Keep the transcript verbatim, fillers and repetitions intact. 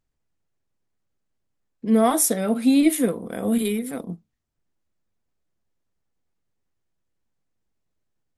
Nossa, é horrível, é horrível.